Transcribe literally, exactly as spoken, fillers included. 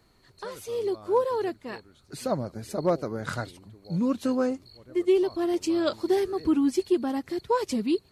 اسی له کوره ورکه. سمه ده، سبا ته به خرج کړو. نور څه وایې؟ د دې لپاره چې خدای مو په روزي کې برکت واچوي